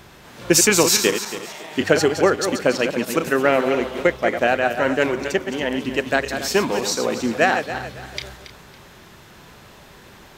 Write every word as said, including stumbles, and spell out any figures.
The sizzle stitch, because it works, because I can flip it around really quick like that. After I'm done with the Tiffany, I need to get back to the symbol, so I do that.